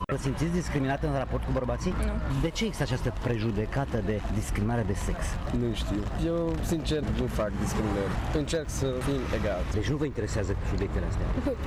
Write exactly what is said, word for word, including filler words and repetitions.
Vă simțiți discriminată în raport cu bărbații? Nu. De ce există această prejudecată de discriminare de sex? Nu știu. Eu, sincer, nu fac discriminări. Încerc să fim egali. Deci nu vă interesează subiectele astea?